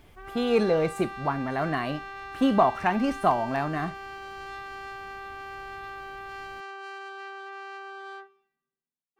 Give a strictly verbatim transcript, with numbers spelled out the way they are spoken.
พี่เลยสิบวันมาแล้วไหนพี่บอกครั้งที่สองแล้วนะ